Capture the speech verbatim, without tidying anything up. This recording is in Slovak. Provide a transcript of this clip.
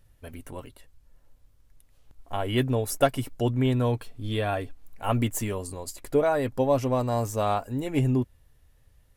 vytvoriť. A jednou z takých podmienok je aj ambicióznosť, ktorá je považovaná za nevyhnutnú